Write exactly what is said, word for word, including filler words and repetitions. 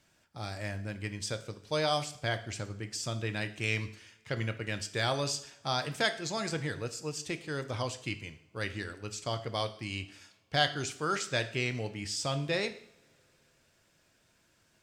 uh, and then getting set for the playoffs. The Packers have a big Sunday night game coming up against Dallas. Uh, in fact, as long as I'm here, let's let's take care of the housekeeping right here. Let's talk about the Packers first. That game will be Sunday.